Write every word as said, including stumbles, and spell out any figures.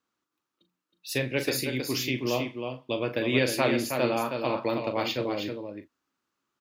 Sempre que sigui possible, la bateria s'ha d'instal·lar a la planta baixa de l'edifici.